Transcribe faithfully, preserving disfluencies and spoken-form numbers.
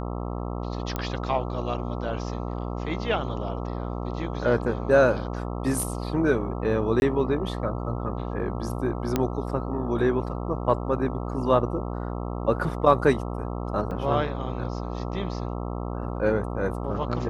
İşte çıkışta kavgalar mı dersin ya. Feci anılardı ya. Feci güzeldi Evet evet. yani. Ya biz şimdi e, voleybol demişken kankam e, bizde bizim okul takımının voleybol takımında Fatma diye bir kız vardı. Vakıf Bank'a gitti. Kanka şu an. Vay anasını. Ciddi misin? Evet evet O kankam vakıf